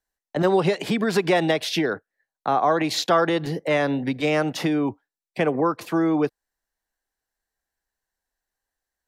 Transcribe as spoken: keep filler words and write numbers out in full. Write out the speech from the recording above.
And then we'll hit Hebrews again next year. Uh, already started and began to kind of work through with